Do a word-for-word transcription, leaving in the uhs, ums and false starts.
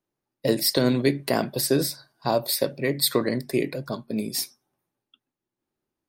Elsternwick campuses have separate student theatre companies.